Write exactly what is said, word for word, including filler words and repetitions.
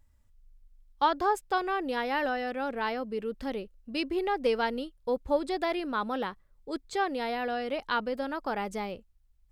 ଅଧସ୍ତନ ନ୍ୟାୟାଳୟର ରାୟ ବିରୁଦ୍ଧରେ ବିଭିନ୍ନ ଦେୱାନୀ ଓ ଫୌଜଦାରୀ ମାମଲା ଉଚ୍ଚ ନ୍ୟାୟାଳୟରେ ଆବେଦନ କରାଯାଏ ।